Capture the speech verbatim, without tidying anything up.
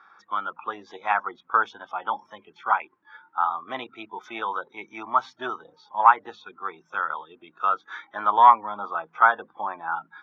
it's going to please the average person if I don't think it's right. Uh, many people feel that it, you must do this. Well, I disagree thoroughly, because in the long run, as I've tried to point out,